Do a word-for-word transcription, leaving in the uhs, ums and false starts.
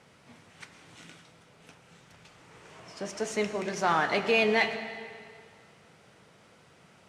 It's just a simple design. Again, that